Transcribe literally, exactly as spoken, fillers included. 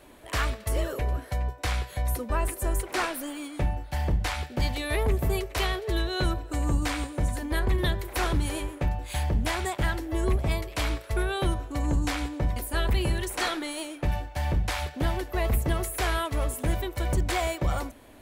I do. So why is it so surprising? Did you really think I'd lose? And I'm not from it. Now that I'm new and improved, it's hard for you to stomach. No regrets, no sorrows, living for today while I'm